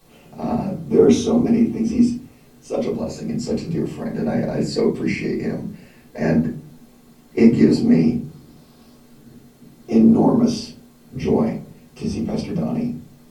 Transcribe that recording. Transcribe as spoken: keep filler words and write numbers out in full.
Uh, there are so many things. He's such a blessing and such a dear friend, and I, I so appreciate him. And it gives me enormous joy to see Pastor Donnie